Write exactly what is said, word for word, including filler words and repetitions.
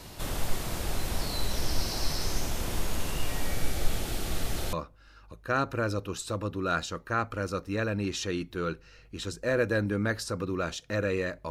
A káprázatos szabadulás a káprázat jelenéseitől és az eredendő megszabadulás ereje a